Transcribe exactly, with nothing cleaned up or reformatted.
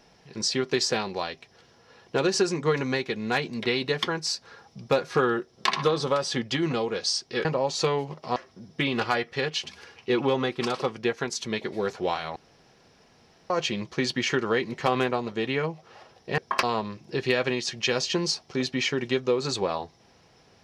and see what they sound like. Now this isn't going to make a night and day difference, but for those of us who do notice it, and also uh, being high pitched, it will make enough of a difference to make it worthwhile. Watching, please be sure to rate and comment on the video, and um, if you have any suggestions, please be sure to give those as well.